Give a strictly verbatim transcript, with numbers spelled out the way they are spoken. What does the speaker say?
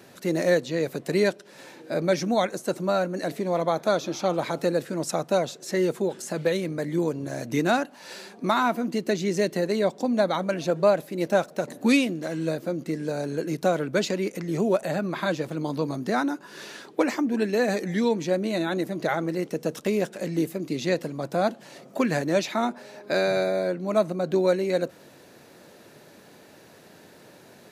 اقتناءات جايه في الطريق. مجموع الاستثمار من ألفين وأربعة عشر إن شاء الله حتى ألفين وتسعة عشر سيفوق سبعين مليون دينار. مع فهمتي التجهيزات هذه قمنا بعمل جبار في نطاق تكوين فهمتي الإطار البشري اللي هو أهم حاجة في المنظومة متاعنا. والحمد لله اليوم جميع يعني فهمتي عمليات التدقيق اللي فهمتي جات المطار كلها ناجحة. المنظمة الدولية